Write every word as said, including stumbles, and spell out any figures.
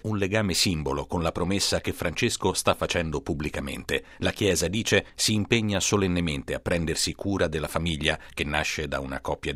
un legame simbolo con la promessa che Francesco sta facendo pubblicamente. La Chiesa, dice, si impegna solennemente a prendersi cura della famiglia che nasce da una coppia